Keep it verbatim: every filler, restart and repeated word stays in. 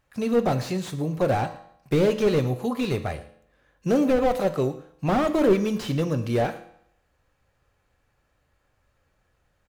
निबो बांसिन सुबुंफोरा बे गेलेमुखौ गेलेबाय। नों बे बाथ्राखौ माबोरै मिन्थिनो मोनदिया?